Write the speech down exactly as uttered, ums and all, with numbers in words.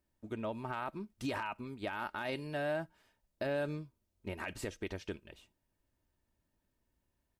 genommen haben, die haben ja ein, äh, ähm, nee, ein halbes Jahr später stimmt nicht.